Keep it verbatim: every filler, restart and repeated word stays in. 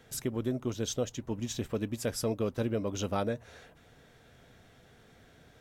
Wszystkie budynki użyteczności publicznej w Podebicach są geotermią ogrzewane.